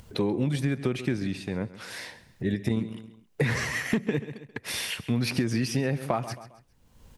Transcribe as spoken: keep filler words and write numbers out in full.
Um dos diretores que existem, né? Ele tem... um dos que existem é fato